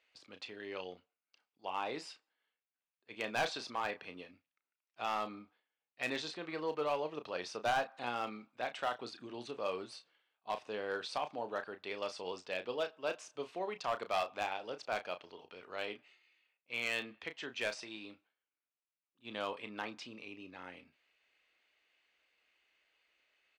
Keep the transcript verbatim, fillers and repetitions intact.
this material lies. Again, that's just my opinion. Um, and it's just going to be a little bit all over the place. So that um, that track was Oodles of O's off their sophomore record, De La Soul is Dead. But let, let's, before we talk about that, let's back up a little bit, right? And picture Jesse, you know, in nineteen eighty-nine.